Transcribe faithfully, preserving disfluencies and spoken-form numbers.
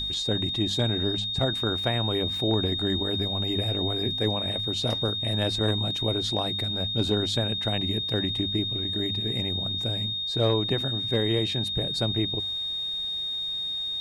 There's thirty-two senators. It's hard for a family of four to agree where they want to eat at or what they want to have for supper, and that's very much what it's like in the Missouri Senate, trying to get thirty-two people to agree to any one thing. So different variations. Some people